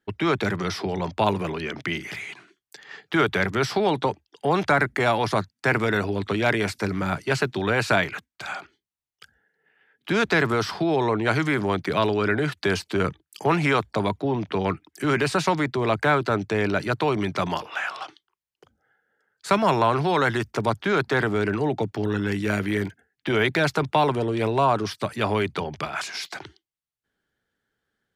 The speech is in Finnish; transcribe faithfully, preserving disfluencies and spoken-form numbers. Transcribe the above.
työterveyshuollon palvelujen piiriin. Työterveyshuolto on tärkeä osa terveydenhuoltojärjestelmää ja se tulee säilyttää. Työterveyshuollon ja hyvinvointialueiden yhteistyö on hiottava kuntoon yhdessä sovituilla käytänteillä ja toimintamalleilla. Samalla on huolehdittava työterveyden ulkopuolelle jäävien työikäisten palvelujen laadusta ja hoitoon pääsystä.